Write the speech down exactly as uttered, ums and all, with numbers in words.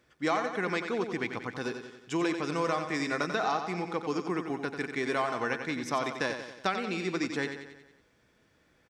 வியாழக்கிழமைக்கு ஒத்திவைக்கப்பட்டது. ஜூலை பதினோராம் தேதி நடந்த அதிமுக பொதுக்குழு கூட்டத்திற்கு எதிரான வழக்கை விசாரித்த தனி நீதிபதி ஜெய்